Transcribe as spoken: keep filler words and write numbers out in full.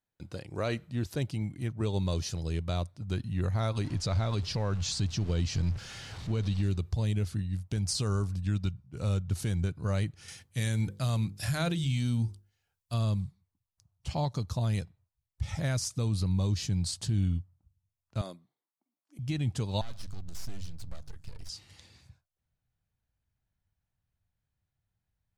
thing, right? You're thinking it real emotionally about that. You're highly, it's a highly charged situation, whether you're the plaintiff or you've been served, you're the uh, defendant, right? And um, how do you um, talk a client past those emotions to um, getting to logical decisions about their case?